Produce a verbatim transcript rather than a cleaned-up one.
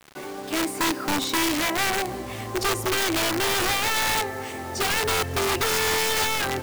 कैसी खुशी है जिसमें नमी है, जाने पीगी